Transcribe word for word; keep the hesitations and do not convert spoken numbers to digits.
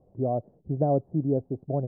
P R. He's now at C B S This Morning.